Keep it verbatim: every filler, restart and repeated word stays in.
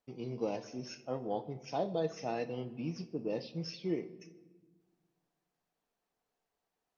in glasses are walking side by side on a busy pedestrian street.